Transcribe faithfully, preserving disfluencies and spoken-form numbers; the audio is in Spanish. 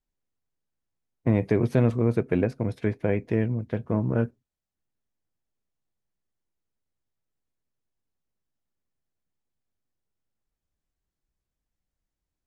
Eh, ¿te gustan los juegos de peleas como Street Fighter, Mortal Kombat?